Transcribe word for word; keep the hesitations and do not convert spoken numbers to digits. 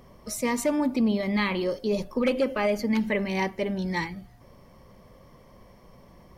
Se hace multimillonario y descubre que padece una enfermedad terminal.